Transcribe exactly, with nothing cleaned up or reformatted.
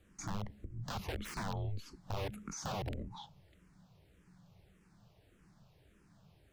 to different sounds of saddles.